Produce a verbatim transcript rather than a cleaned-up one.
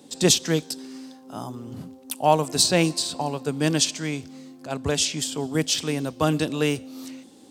district, um, all of the saints, all of the ministry. God bless you so richly and abundantly.